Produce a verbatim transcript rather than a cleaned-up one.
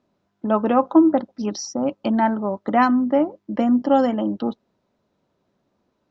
logró convertirse en algo grande dentro de la industria.